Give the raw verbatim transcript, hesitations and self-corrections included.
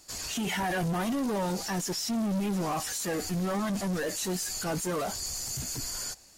He had a minor role as a senior naval officer in Roland Emmerich's "Godzilla".